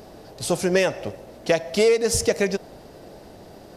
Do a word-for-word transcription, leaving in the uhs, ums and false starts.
de sofrimento que aqueles que acreditam